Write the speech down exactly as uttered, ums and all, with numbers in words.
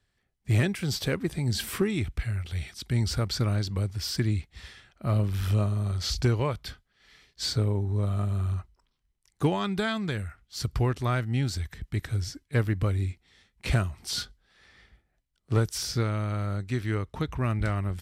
The entrance to everything is free, apparently. It's being subsidized by the city of uh, Sderot. So uh, go on down there. Support live music because everybody counts. Let's uh, give you a quick rundown of